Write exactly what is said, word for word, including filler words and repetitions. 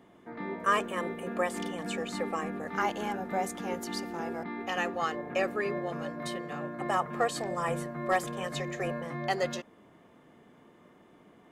I am a breast cancer survivor. I am a breast cancer survivor. And I want every woman to know about personalized breast cancer treatment and the